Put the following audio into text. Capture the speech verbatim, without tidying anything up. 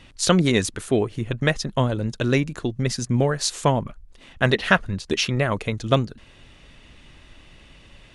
Some years before, he had met in Ireland a lady called Missus Morris Farmer, and it happened that she now came to London.